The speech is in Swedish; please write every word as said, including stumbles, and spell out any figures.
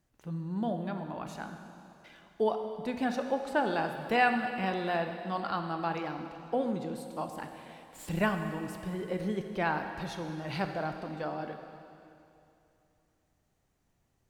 För många, många år sedan. Och du kanske också har läst den eller någon annan variant om just vad så här framgångsrika personer hävdar att de gör.